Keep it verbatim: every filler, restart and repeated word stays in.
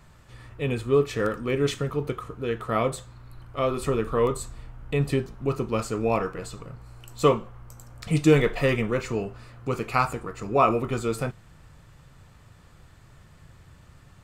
in his wheelchair, later sprinkled the, the crowds, uh, sorry, the crows into with the blessed water, basically. So he's doing a pagan ritual with a Catholic ritual. Why? Well, because there's